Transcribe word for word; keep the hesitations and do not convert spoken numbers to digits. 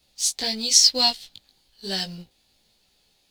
Stanisław Lem.